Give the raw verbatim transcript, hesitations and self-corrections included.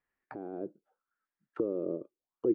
at the like